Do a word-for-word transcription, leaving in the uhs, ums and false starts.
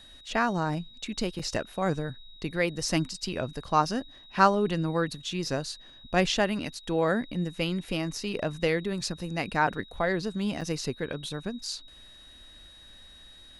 Shall I, to take a step farther, degrade the sanctity of the closet, hallowed in the words of Jesus, by shutting its door in the vain fancy of there doing something that God requires of me as a sacred observance?